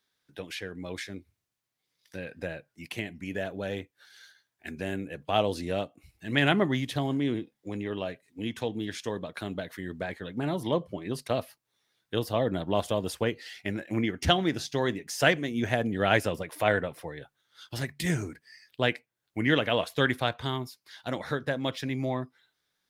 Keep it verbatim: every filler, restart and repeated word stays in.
don't share emotion, that, that you can't be that way. And then it bottles you up. And man, I remember you telling me when you're like, when you told me your story about coming back from your back, you're like, man, that was a low point. It was tough. It was hard. And I've lost all this weight. And when you were telling me the story, the excitement you had in your eyes, I was like fired up for you. I was like, dude, like when you're like, I lost thirty-five pounds. I don't hurt that much anymore.